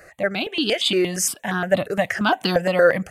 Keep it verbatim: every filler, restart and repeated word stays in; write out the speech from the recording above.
there may be issues uh, that that come up there that are important